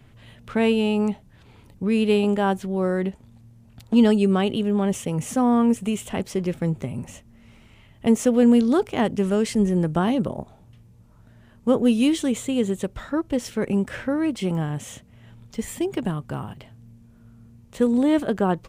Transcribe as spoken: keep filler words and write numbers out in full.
praying, reading God's word. You know, you might even want to sing songs, these types of different things. And so when we look at devotions in the Bible, what we usually see is it's a purpose for encouraging us to think about God, to live a God